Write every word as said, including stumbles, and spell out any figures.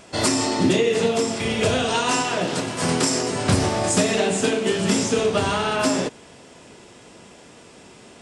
Les hommes crient le rage, c'est la seule musique sauvage.